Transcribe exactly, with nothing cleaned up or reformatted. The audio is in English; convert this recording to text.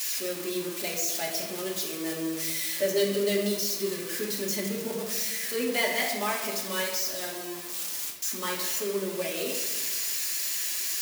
will be replaced by technology, and then there's no, no need to do the recruitment anymore. So I think that that market might um, might fall away.